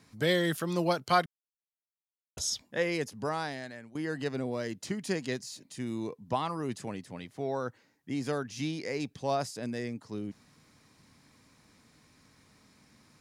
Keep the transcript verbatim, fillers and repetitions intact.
Barry from the What Podcast. Hey, it's Brian, and we are giving away two tickets to Bonnaroo twenty twenty-four. These are G A plus, and they include